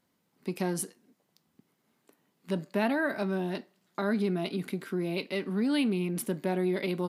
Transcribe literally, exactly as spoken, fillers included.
because the better of an argument you could create, it really means the better you're able